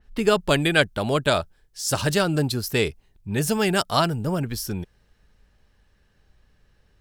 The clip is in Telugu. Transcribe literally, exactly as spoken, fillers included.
పూర్తిగా పండిన టమోటా సహజ అందం చూస్తే నిజమైన ఆనందం అనిపిస్తుంది.